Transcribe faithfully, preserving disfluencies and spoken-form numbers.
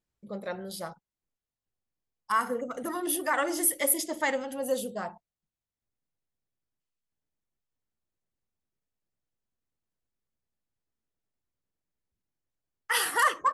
Encontramos-nos já. Ah, então vamos jogar. Olha, já é sexta-feira, vamos mas a jogar.